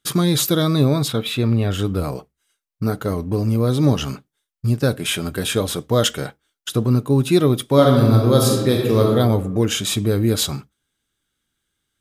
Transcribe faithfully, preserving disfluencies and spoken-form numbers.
С моей стороны он совсем не ожидал. Нокаут был невозможен. Не так еще накачался Пашка, чтобы нокаутировать парня на двадцать пять килограммов больше себя весом.